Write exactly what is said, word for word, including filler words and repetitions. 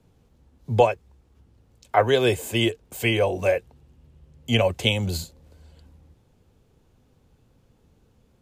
But I really th- feel that, you know, teams